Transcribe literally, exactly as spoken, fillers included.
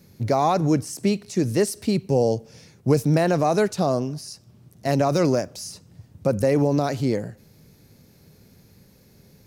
God would speak to this people with men of other tongues and other lips, but they will not hear.